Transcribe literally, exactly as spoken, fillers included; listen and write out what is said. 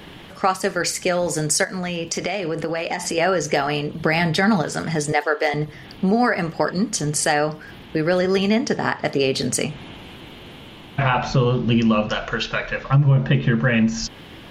crossover skills, and certainly today with the way S E O is going, brand journalism has never been more important. And so we really lean into that at the agency. I absolutely love that perspective. I'm going to pick your brains